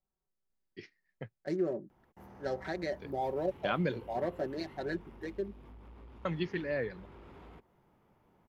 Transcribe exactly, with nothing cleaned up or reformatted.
ايوه، لو حاجه يا معرفه عم ال- معرفه ان هي حلال تتاكل. هنجي في الآية المهم.